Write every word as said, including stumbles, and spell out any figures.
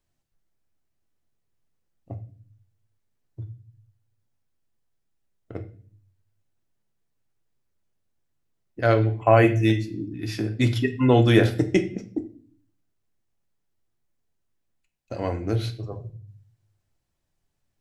Ya bu Haydi işte Ikea'nın olduğu yer. Tamamdır. O zaman